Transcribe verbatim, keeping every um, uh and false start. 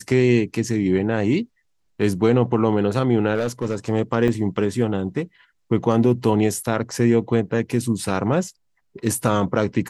que, que se viven ahí, es bueno, por lo menos a mí una de las cosas que me pareció impresionante fue cuando Tony Stark se dio cuenta de que sus armas estaban prácticamente